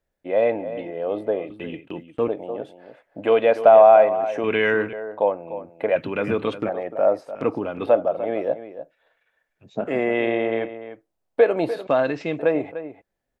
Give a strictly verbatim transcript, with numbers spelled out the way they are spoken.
en videos de, de YouTube sobre niños. Yo ya estaba en un shooter con criaturas de otros planetas procurando salvar mi vida. Eh, pero mis padres siempre